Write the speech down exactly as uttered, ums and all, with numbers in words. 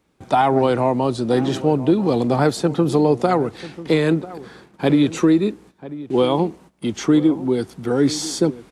thyroid hormones, and they just won't do well, and they'll have symptoms of low thyroid. And how do you treat it? Well, you treat it with very simple